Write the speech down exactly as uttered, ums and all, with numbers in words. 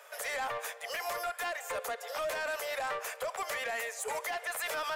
Tira, timi muno tarisa pati no raramira. Tokumbira Yesu ukati sina